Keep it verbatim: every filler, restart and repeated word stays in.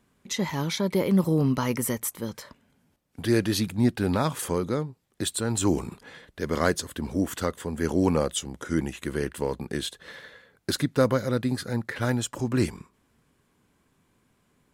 Herrscher, der in Rom beigesetzt wird. Der designierte Nachfolger ist sein Sohn, der bereits auf dem Hoftag von Verona zum König gewählt worden ist. Es gibt dabei allerdings ein kleines Problem.